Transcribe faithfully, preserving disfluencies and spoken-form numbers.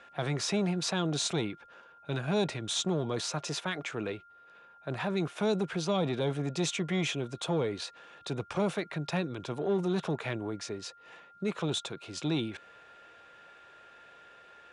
having seen him sound asleep and heard him snore most satisfactorily, and having further presided over the distribution of the toys to the perfect contentment of all the little Kenwigses, Nicholas took his leave.